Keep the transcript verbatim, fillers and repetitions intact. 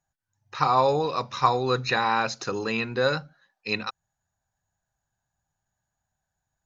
Paul apologized to Linda and